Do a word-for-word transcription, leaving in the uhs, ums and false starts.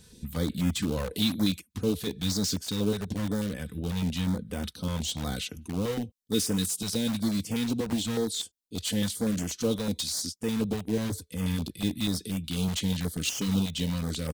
invite you to our eight-week ProFit Business Accelerator program at winninggym.com slash grow. Listen, it's designed to give you tangible results. It transforms your struggle into sustainable growth, and it is a game changer for so many gym owners out